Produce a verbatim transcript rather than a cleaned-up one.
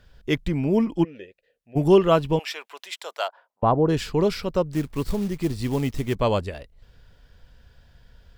একটি মূল উল্লেখ মুঘল রাজবংশের প্রতিষ্ঠাতা বাবরের ষোড়শ শতাব্দীর প্রথম দিকের জীবনী থেকে পাওয়া যায়।